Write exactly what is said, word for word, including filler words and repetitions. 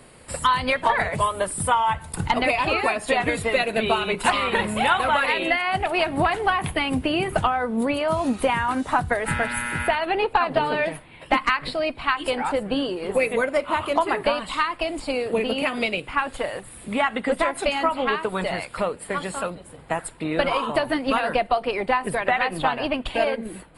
On your purse. On the, on the side. And okay, they're I have a question. Better Who's better than Bobby Thomas? Nobody. And then we have one last thing. These are real down puffers for seventy-five dollars. Oh, that actually pack these into awesome. These. Wait, where do they pack into? Oh my gosh. They pack into Wait, these how many? Pouches. Yeah, because that's the trouble with the winter coats. They're how just so, that's beautiful. But it doesn't, you butter. know, get bulky at your desk it's or at a restaurant. Even kids. Better.